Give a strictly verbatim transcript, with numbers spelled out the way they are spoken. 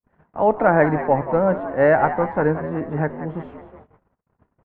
A outra regra importante é a transferência de, de recursos